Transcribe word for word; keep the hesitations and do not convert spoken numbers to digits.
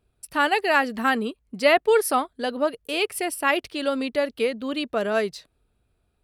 स्थानक राजधानी जयपुरसँ लगभग एक सए साठि किलोमीटर के दूरी पर अछि।